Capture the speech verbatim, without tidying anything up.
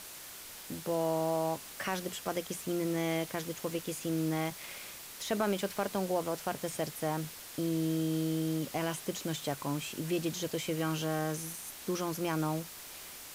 bo każdy przypadek jest inny, każdy człowiek jest inny. Trzeba mieć otwartą głowę, otwarte serce i elastyczność jakąś i wiedzieć, że to się wiąże z dużą zmianą